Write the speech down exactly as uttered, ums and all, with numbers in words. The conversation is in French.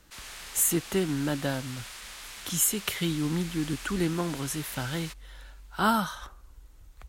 C'était madame, qui s'écrie au milieu de tous les membres effarés: « Ah!